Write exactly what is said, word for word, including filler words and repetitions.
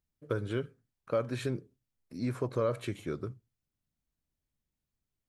bence. Kardeşin iyi fotoğraf çekiyordu.